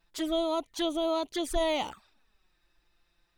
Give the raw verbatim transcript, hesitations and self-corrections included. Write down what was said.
就say what, just say what, just say.